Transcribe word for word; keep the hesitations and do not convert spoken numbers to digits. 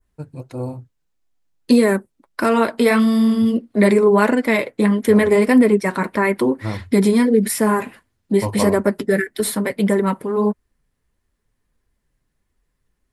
atau Iya, kalau yang dari luar kayak yang Premier nah, League kan dari Jakarta itu nah. gajinya lebih besar. Bis- Oh Bisa kalau dapat tiga ratus sampai tiga ratus lima puluh.